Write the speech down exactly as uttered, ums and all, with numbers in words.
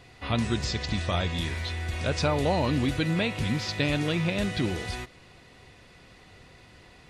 one hundred sixty-five years. That's how long we've been making Stanley hand tools.